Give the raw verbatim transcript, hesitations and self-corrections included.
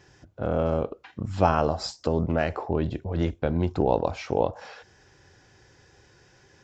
ö, választod meg, hogy, hogy éppen mit olvasol.